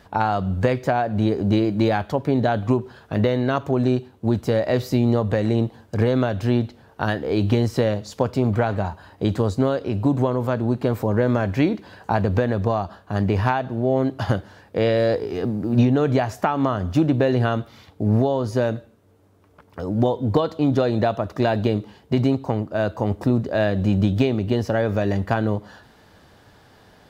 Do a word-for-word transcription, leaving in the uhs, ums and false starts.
uh, better. They, they, they are topping that group. And then Napoli with uh, F C Union Berlin, Real Madrid, and against uh, Sporting Braga. It was not a good one over the weekend for Real Madrid at the Bernabeu, and they had one, uh, you know, their star man, Jude Bellingham, was uh, got injured in that particular game. They didn't con uh, conclude uh, the, the game against Rayo Vallecano.